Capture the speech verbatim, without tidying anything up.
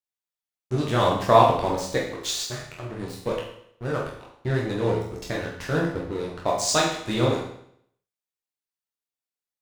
Little John trod upon a stick which snapped under his foot. Thereupon, hearing the noise, the tanner turned the wheel and caught sight of the owner.